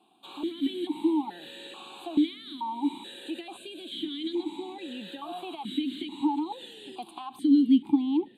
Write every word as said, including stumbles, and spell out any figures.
Grabbing the floor. So now, do you guys see the shine on the floor? You don't see that big thick puddle? It's absolutely clean.